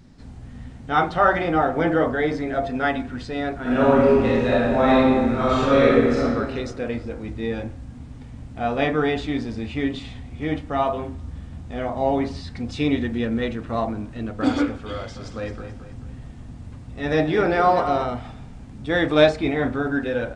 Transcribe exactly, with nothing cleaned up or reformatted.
Now I'm targeting our windrow grazing up to ninety percent. I know we can get that point, and I'll show you some of our case studies that we did. Uh, labor issues is a huge, huge problem, and it'll always continue to be a major problem in, in Nebraska for us, is labor. And then U N L, uh, Jerry Valesky and Aaron Berger did a,